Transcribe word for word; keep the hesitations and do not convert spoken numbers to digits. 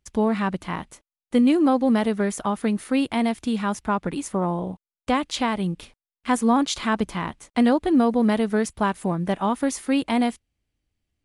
Explore Habitat, the new mobile metaverse offering free N F T house properties for all. DatChat Incorporated has launched Habitat, an open mobile metaverse platform that offers free N F T